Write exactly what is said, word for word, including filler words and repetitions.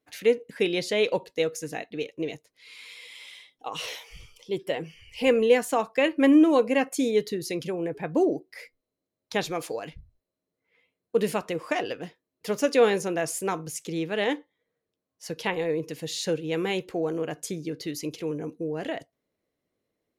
för det skiljer sig och det är också så här, du vet, ni vet, ja, lite hemliga saker, men några tiotusen kronor per bok kanske man får. Och du fattar ju själv, trots att jag är en sån där snabbskrivare så kan jag ju inte försörja mig på några tiotusen kronor om året.